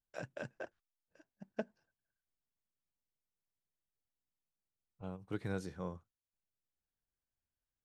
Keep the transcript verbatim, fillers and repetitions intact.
아, 그렇긴 하지. 어.